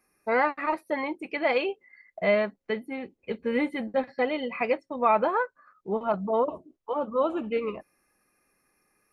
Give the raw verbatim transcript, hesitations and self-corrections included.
فانا حاسه ان انت كده ايه، آه، ابتديتي ابتديتي تدخلي الحاجات في بعضها، وهتبوظ وهتبوظ الدنيا.